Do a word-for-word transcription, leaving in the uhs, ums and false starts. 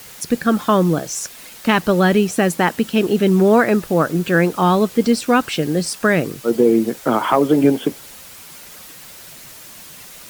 has become homeless. Cappelletti says that became even more important during all of the disruption this spring. Are they uh, housing insecure?